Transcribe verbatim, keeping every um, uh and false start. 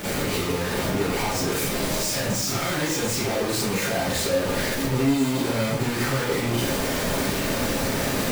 make it be a positive sense. Alright. Since you got loose in the track. So the, uh, the recurring agent.